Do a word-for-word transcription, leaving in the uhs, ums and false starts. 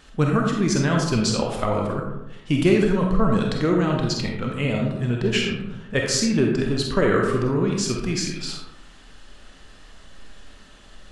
When Hercules announced himself, however, he gave him a permit to go round his kingdom and, in addition, acceded to his prayer for the release of Theseus.